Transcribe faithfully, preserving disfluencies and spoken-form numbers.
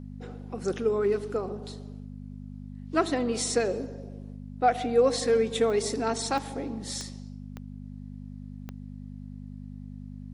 of the glory of God. Not only so, but we also rejoice in our sufferings,